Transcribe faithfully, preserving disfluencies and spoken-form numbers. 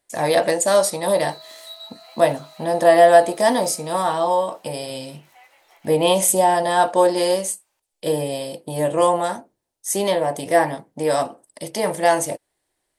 había pensado, si no era, bueno, no entraré al Vaticano y si no hago eh, Venecia, Nápoles eh, y Roma sin el Vaticano. Digo, estoy en Francia.